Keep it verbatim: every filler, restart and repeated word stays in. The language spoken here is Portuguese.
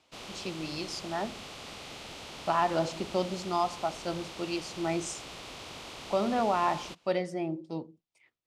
tive isso, né. Claro, eu acho que todos nós passamos por isso, mas quando eu acho, por exemplo